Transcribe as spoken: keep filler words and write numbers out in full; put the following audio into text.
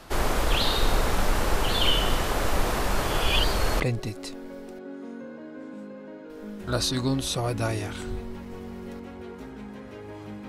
Splendide. La seconde sera derrière.